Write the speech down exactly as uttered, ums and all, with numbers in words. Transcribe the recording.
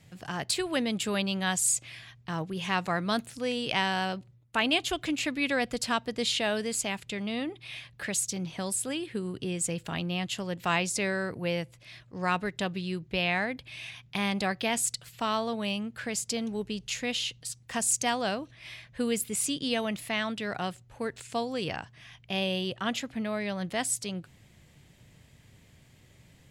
Uh, two women joining us. Uh, we have our monthly uh, financial contributor at the top of the show this afternoon, Kristen Hillsley, who is a financial advisor with Robert W. Baird. And our guest following Kristen will be Trish Costello, who is the C E O and founder of Portfolia, a entrepreneurial investing